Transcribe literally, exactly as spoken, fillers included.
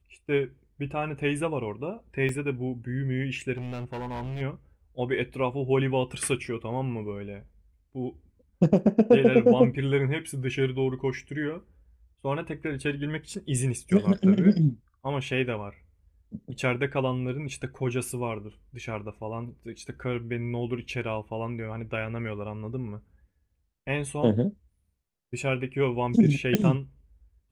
İşte bir tane teyze var orada. Teyze de bu büyü müyü işlerinden falan anlıyor. O bir etrafı holy water saçıyor, tamam mı böyle. Bu şeyler, vampirlerin hepsi dışarı doğru koşturuyor. Sonra tekrar içeri girmek için izin istiyorlar tabii. Ama şey de var. İçeride kalanların işte kocası vardır dışarıda falan. İşte karı beni ne olur içeri al falan diyor. Hani dayanamıyorlar, anladın mı? En Hı son hı. dışarıdaki o vampir şeytan